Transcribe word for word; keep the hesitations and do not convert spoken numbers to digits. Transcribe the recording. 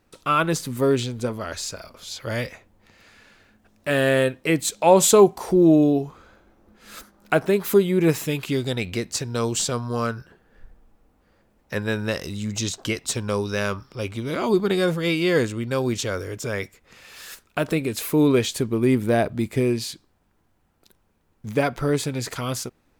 honest versions of ourselves, right? And it's also cool, I think, for you to think you're going to get to know someone and then that you just get to know them. Like, you're like, oh, we've been together for eight years. We know each other. It's like, I think it's foolish to believe that, because that person is constantly